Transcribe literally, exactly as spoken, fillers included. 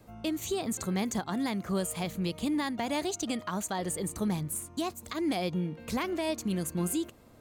Im Vier-Instrumente-Online-Kurs helfen wir Kindern bei der richtigen Auswahl des Instruments. Jetzt anmelden! klangwelt Musik